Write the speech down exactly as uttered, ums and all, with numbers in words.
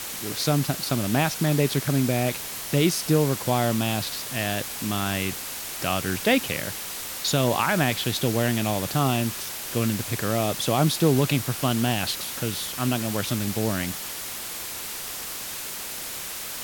some t- some of the mask mandates are coming back. They still require masks at my daughter's daycare. So I'm actually still wearing it all the time, going in to pick her up. So I'm still looking for fun masks because I'm not going to wear something boring.